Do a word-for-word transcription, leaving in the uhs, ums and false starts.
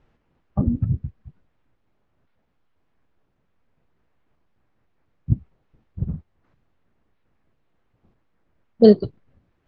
बिल्कुल।